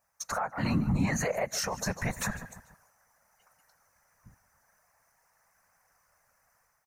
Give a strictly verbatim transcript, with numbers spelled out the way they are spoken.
Struggling near the edge of the pit.